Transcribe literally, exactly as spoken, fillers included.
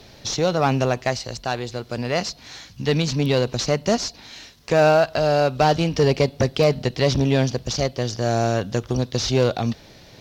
davant de la Caixa d'Estalvis del Penedès de mig milió de pessetes, que eh, va dintre d'aquest paquet de tres milions de pessetes de, de Club Natació amb